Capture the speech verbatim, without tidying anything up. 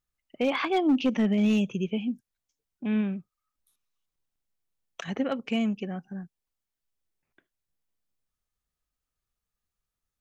هي حاجة من كده بناتي دي، فاهم. امم. هتبقى بكام كده مثلا؟